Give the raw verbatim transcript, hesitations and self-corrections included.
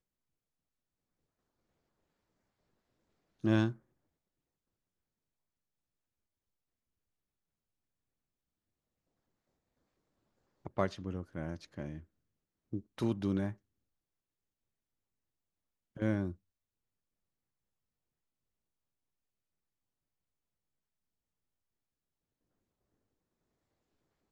É. A parte burocrática é. Em tudo, né? É.